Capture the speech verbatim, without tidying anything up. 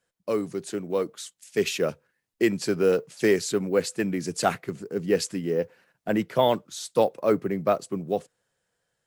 Overton, Wokes, Fisher into the fearsome West Indies attack of, of yesteryear. And he can't stop opening batsmen waft